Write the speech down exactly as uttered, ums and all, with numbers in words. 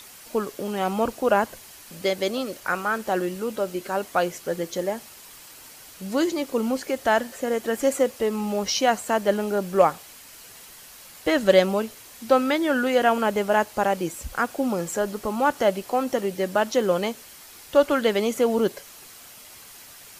unui amor curat, devenind amant al lui Ludovic al paisprezecelea, vâșnicul muschetar se retrăsese pe moșia sa de lângă Blois. Pe vremuri, domeniul lui era un adevărat paradis. Acum însă, după moartea vicontelui de Bargelone, totul devenise urât.